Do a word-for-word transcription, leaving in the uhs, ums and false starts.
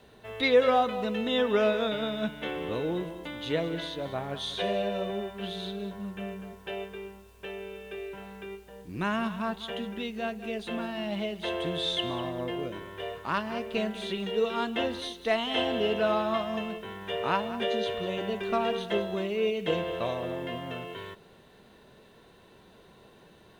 fear of the mirror, both jealous of ourselves. My heart's too big, I guess my head's too small. I can't seem to understand it all. I'll just play the cards the way they fall.